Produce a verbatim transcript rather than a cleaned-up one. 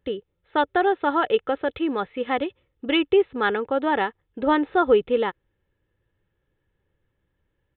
ମନ୍ଦିରଟି ସତରଶହ ଏକଷଠି ମସିହାରେ ବ୍ରିଟିଶମାନଙ୍କ ଦ୍ୱାରା ଧ୍ୱଂସ ହୋଇଥିଲା।